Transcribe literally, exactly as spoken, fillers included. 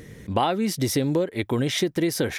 बावीस डिसेंबर एकुणीसशें त्रेसश्ठ